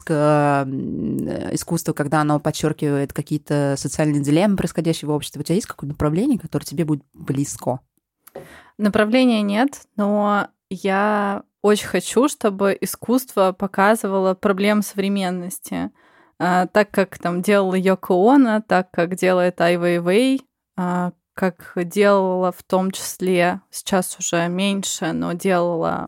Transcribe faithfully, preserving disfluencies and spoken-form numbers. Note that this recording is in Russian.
искусство, когда оно подчеркивает какие-то социальные дилеммы, происходящие в обществе. У тебя есть какое-то направление, которое тебе будет близко? Направления нет, но я очень хочу, чтобы искусство показывало проблемы современности. Так, как там делала Йоко Оно, так, как делает Ай Вейвей, как делала в том числе, сейчас уже меньше, но делала